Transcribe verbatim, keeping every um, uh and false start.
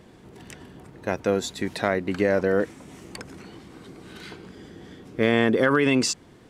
Got those two tied together. And everything's